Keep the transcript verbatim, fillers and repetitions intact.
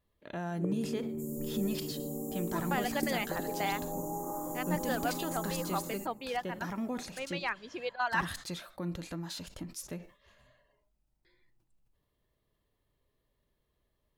нийлээд хэнийгч тийм дарангуйлах гарч ирдэг. งั้นถ้าเกิดว่ามีซอมบี้ขอเป็นซอมบี้แล้วกันไม่ไม่อยากมีชีวิตรอดละ гарах ирэхгүй төлөө маш их тэмцдэг.